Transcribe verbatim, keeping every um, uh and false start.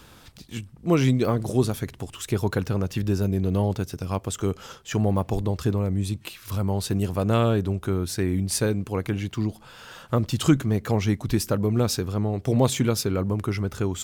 Moi, j'ai une, un gros affect pour tout ce qui est rock alternatif des années quatre-vingt-dix, et cetera. Parce que sûrement ma porte d'entrée dans la musique, vraiment, c'est Nirvana. Et donc, euh, c'est une scène pour laquelle j'ai toujours un petit truc. Mais quand j'ai écouté cet album-là, c'est vraiment... Pour moi, celui-là, c'est l'album que je mettrais au